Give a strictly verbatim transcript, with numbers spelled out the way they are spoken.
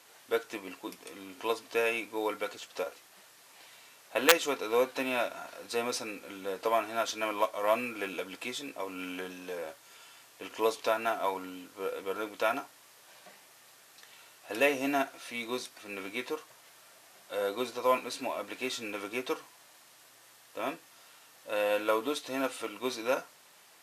بكتب الكود الكلاس بتاعي جوه الباكج بتاعتي. هنلاقي شويه ادوات تانية زي مثلا طبعا هنا عشان نعمل ران للابلكيشن او للكلاس بتاعنا او البرنامج بتاعنا. هنلاقي هنا في جزء في النافيجيتور، جزء ده طبعا اسمه ابلكيشن نافيجيتور، تمام. لو دوست هنا في الجزء ده